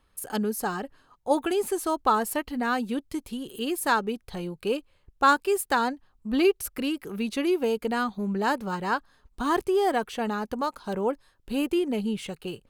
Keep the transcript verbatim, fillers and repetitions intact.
અનુસાર ઓગણીસસો પાંસઠના યુદ્ધથી એ સાબિત થયું કે પાકિસ્તાન બ્લિટ્ઝક્રિગ વીજળીવેગના હુમલા દ્વારા ભારતીય રક્ષણાત્મક હરોળ ભેદી નહીં શકે.